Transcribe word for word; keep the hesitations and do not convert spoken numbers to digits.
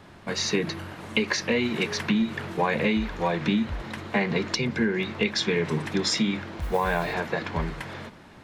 I set X A, X B, Y A, Y B, and a temporary X variable. You'll see why I have that one.